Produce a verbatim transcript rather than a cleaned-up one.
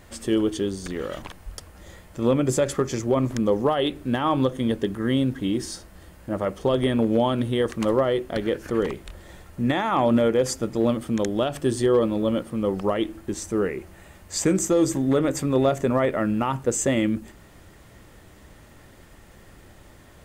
two, which is zero. The limit as x approaches one from the right. Now I'm looking at the green piece, and if I plug in one here from the right, I get three. Now notice that the limit from the left is zero and the limit from the right is three. Since those limits from the left and right are not the same,